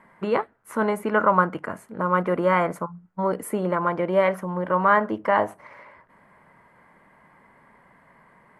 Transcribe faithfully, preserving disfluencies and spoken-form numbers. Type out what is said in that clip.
Día son estilo románticas. La mayoría de él son muy, sí, la mayoría de él son muy románticas.